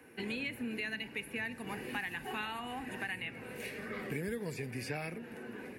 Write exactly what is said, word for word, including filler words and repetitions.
El M I es un día tan especial como es para la FAO y para N E P. Primero, concientizar